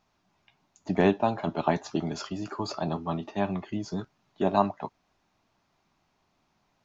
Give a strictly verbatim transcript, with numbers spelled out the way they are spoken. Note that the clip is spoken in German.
Die Weltbank hat bereits wegen des Risikos einer humanitären Krise die Alarmglocken